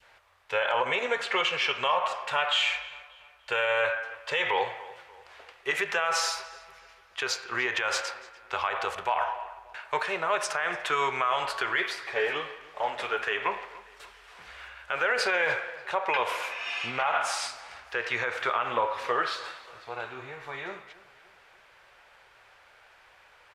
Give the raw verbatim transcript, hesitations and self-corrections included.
The aluminium extrusion should not touch the table. If it does, just readjust the height of the bar. Okay, now it's time to mount the rib scale onto the table. And there is a couple of nuts that you have to unlock first. That's what I do here for you.